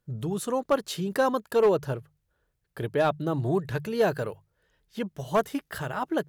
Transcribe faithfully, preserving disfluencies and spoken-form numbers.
दूसरों पर छींका मत करो अथर्व। कृपया अपना मुँह ढक लिया करो। ये बहुत ही खराब लगता है।